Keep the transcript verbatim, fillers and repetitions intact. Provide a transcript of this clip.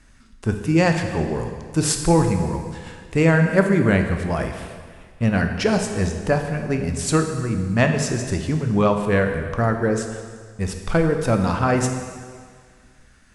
The theatrical world, the sporting world, they are in every rank of life and are just as definitely and certainly menaces to human welfare and progress as pirates on the high